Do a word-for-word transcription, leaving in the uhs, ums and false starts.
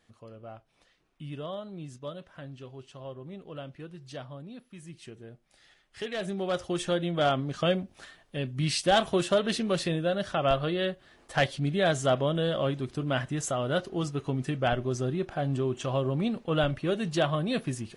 میخوره و ایران میزبان پنجاه و چهارمین المپیاد جهانی فیزیک شده. خیلی از این بابت خوشحالیم و میخوایم بیشتر خوشحال بشیم با شنیدن خبرهای تکمیلی از زبان آقای دکتر مهدی سعادت، عضو کمیته برگزاری پنجاه و چهارمین المپیاد جهانی فیزیک.